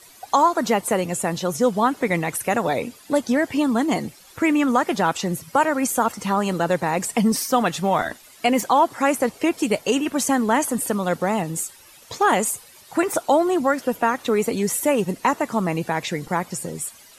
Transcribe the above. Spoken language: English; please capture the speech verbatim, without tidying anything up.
All the jet-setting essentials you'll want for your next getaway, like European linen, premium luggage options, buttery soft Italian leather bags, and so much more. And is all priced at fifty to eighty percent less than similar brands. Plus, Quince only works with factories that use safe and ethical manufacturing practices.